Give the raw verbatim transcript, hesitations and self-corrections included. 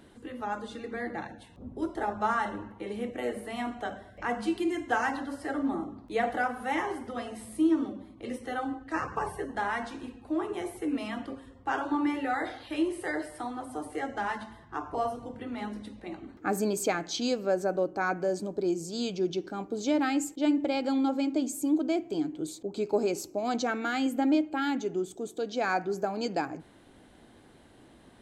privados de liberdade. O trabalho, ele representa a dignidade do ser humano e através do ensino eles terão capacidade e conhecimento para uma melhor reinserção na sociedade após o cumprimento de pena. As iniciativas adotadas no presídio de Campos Gerais já empregam noventa e cinco detentos, o que corresponde a mais da metade dos custodiados da unidade.